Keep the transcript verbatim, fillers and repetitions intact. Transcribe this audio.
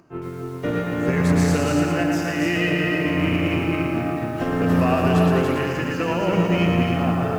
There's a son that's sick. The father's broken his own behind.